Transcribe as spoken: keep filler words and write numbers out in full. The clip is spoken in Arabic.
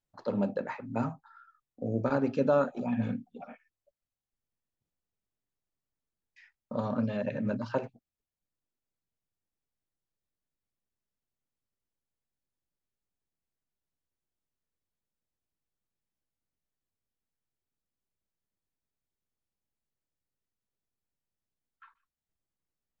أكتر مادة بحبها. وبعد كده يعني آه أنا لما دخلت.